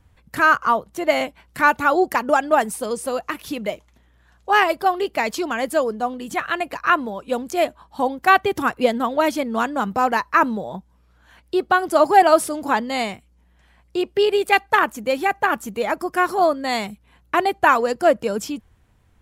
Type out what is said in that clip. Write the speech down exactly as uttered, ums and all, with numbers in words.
骹后即个骹头甲软软缩缩压起咧。我来讲，你家手嘛咧做运动，而且安尼甲按摩，用这红甲地团远红外线暖暖包来按摩，伊帮助血流循环呢。伊比你遮打一个遐打一个还佫较好呢。安尼大话佫会潮气。